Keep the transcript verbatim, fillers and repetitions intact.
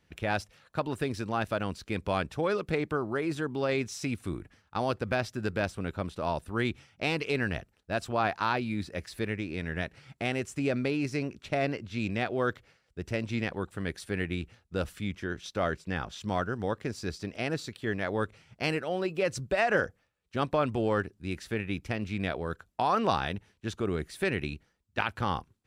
Cast. A couple of things in life I don't skimp on. Toilet paper, razor blades, seafood. I want the best of the best when it comes to all three. And internet. That's why I use Xfinity Internet. And it's the amazing ten G network. The ten G network from Xfinity. The future starts now. Smarter, more consistent, and a secure network. And it only gets better. Jump on board the Xfinity ten G network online. Just go to Xfinity dot com.